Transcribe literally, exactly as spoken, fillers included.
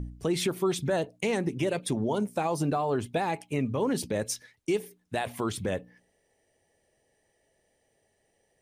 Place your first bet and get up to one thousand dollars back in bonus bets if that first bet